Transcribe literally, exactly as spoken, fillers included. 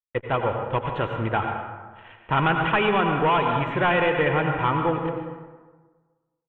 했다고 덧붙였습니다. 다만 타이완과 이스라엘에 대한 방공